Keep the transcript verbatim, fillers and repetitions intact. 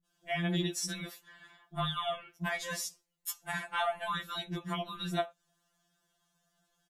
animated stuff. Um, I just, I, I don't know, I feel like the problem is that